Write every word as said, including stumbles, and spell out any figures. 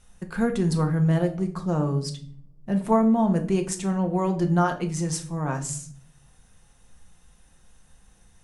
The curtains were hermetically closed, and for a moment the external world did not exist for us.